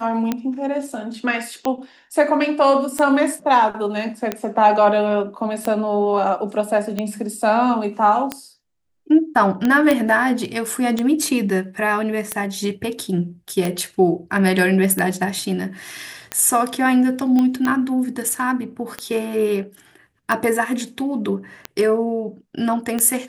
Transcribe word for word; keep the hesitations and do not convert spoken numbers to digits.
é muito interessante. Mas, tipo, você comentou do seu mestrado, né? Que você está agora começando o, o processo de inscrição e tal. Então, na verdade, eu fui admitida para a Universidade de Pequim, que é, tipo, a melhor universidade da China. Só que eu ainda tô muito na dúvida, sabe? Porque, apesar de tudo, eu não tenho certeza